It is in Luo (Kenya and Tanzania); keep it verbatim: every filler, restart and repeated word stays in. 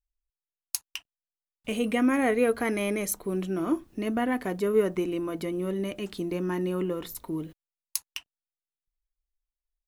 E higa mar ariyo kane en e skundno, ne Baraka Jowi odhi limo jonyuolne e kinde ma ne olor skul.